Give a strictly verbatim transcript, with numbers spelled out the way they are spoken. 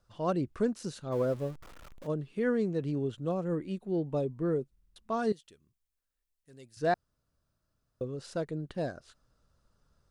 haughty princess, however, on hearing that he was not her equal by birth, despised him, and exacted of a second task.